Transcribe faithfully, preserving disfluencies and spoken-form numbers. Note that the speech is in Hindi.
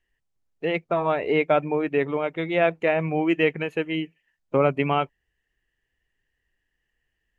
देखता हूँ, एक आध मूवी देख लूंगा, क्योंकि यार क्या है, मूवी देखने से भी थोड़ा दिमाग